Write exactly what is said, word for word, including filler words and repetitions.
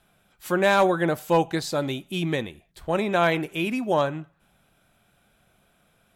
For now, we're going to focus on the E-mini twenty-nine eighty-one